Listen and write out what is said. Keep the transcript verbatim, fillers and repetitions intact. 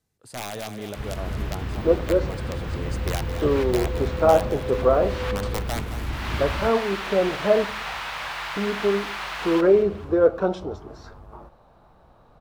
Saa ajaa millä pyörällä hyvänsä. Just to, to start enterprise, that's how we can help people to raise their consciousness.